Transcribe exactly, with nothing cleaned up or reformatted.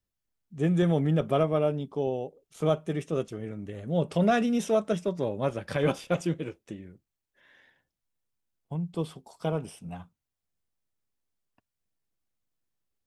全然もうみんなバラバラにこう座ってる人たちもいるんで、もう隣に座った人とまずは会話し始めるっていう。本当そこからですね。